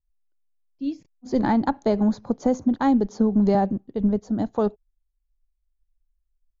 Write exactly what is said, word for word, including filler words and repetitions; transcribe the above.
Dies muss in einen Abwägungsprozess mit einbezogen werden, wenn wir zum Erfolg kommen.